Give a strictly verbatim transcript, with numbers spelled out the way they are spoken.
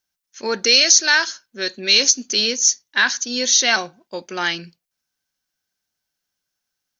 Foar deaslach wurdt meastentiids acht jier sel oplein.